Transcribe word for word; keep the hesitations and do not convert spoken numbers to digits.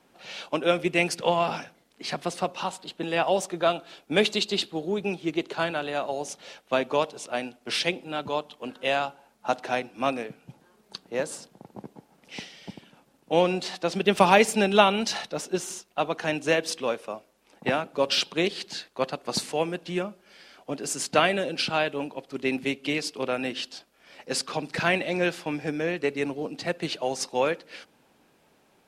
und irgendwie denkst, oh, ich habe was verpasst, ich bin leer ausgegangen, möchte ich dich beruhigen, hier geht keiner leer aus, weil Gott ist ein beschenkender Gott und er hat keinen Mangel. Yes? Und das mit dem verheißenen Land, das ist aber kein Selbstläufer. Ja, Gott spricht, Gott hat was vor mit dir und es ist deine Entscheidung, ob du den Weg gehst oder nicht. Es kommt kein Engel vom Himmel, der dir einen roten Teppich ausrollt